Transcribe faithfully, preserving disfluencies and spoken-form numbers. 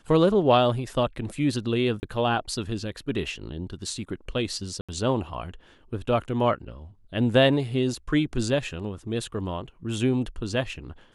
For a little while he thought confusedly of the collapse of his expedition into the secret places of his own heart with Doctor Martineau, and then his prepossession with Miss Grammont resumed possession